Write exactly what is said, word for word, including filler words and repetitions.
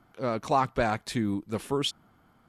uh, clock back to the first